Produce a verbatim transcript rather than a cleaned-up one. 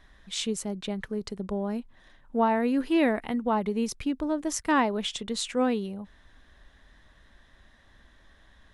she said gently to the boy. "Why are you here, and why do these people of the sky wish to destroy you?"